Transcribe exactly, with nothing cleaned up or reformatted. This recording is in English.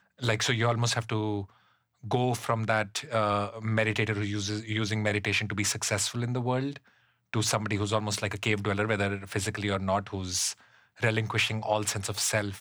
Like, so you almost have to go from that uh, meditator who uses using meditation to be successful in the world to somebody who's almost like a cave dweller, whether physically or not, who's relinquishing all sense of self